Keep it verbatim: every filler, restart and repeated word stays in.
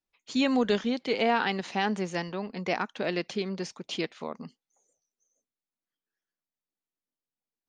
Hier moderierte er eine Fernsehsendung, in der aktuelle Themen diskutiert wurden.